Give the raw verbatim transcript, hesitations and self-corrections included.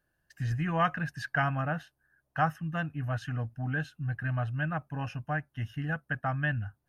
Στις δύο άκρες της κάμαρας κάθουνταν οι Βασιλοπούλες με κρεμασμένα πρόσωπα και χείλια πεταμένα.